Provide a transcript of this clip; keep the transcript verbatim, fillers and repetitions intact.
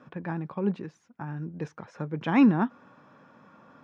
to a gynecologist and discuss her vagina,